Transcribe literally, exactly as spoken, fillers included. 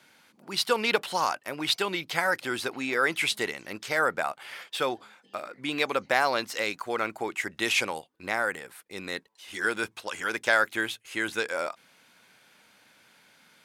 we still need a plot, and we still need characters that we are interested in and care about. So uh, being able to balance a quote-unquote traditional narrative in that here are the, pl- here are the characters, here's the... Uh,